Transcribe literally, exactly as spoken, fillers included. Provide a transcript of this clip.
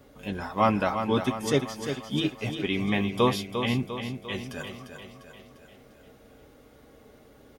en las bandas Gothic Sex y experimentos en el terror.